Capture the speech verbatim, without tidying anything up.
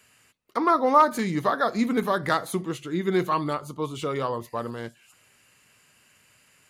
I'm not gonna lie to you. If I got, even if I got super, even if I'm not supposed to show y'all I'm Spider-Man,